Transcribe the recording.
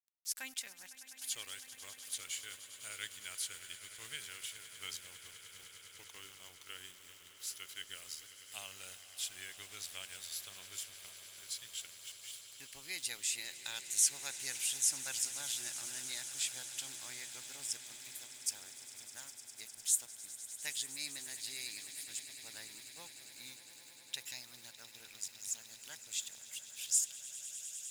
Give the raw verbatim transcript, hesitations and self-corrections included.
Skończyły. Wczoraj chyba w czasie Regina Celli wypowiedział się, wezwał do pokoju na Ukrainie, w strefie Gazy, ale czy jego wezwania zostaną wysłuchane? To jest insze oczywiście. Wypowiedział się, a te słowa pierwsze są bardzo ważne. One niejako świadczą o jego drodze pontyfikatu całego, prawda? W jakimś stopniu. Także miejmy nadzieję i ufność pokładajmy w Bogu i czekajmy na dobre rozwiązania dla Kościoła przede wszystkim.